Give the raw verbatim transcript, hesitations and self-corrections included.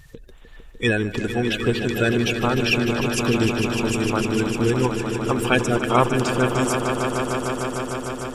In einem Telefongespräch mit seinem spanischen Amtskollegen José Manuel Bueno am Freitagabend verfasst